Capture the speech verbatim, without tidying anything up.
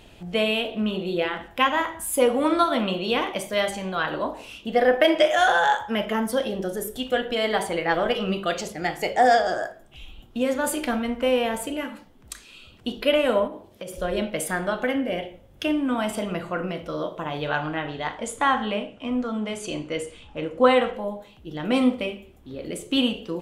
de mi día. Cada segundo de mi día estoy haciendo algo y de repente uh, me canso y entonces quito el pie del acelerador y mi coche se me hace uh, y es básicamente así le hago. Y creo, estoy empezando a aprender que no es el mejor método para llevar una vida estable en donde sientes el cuerpo y la mente y el espíritu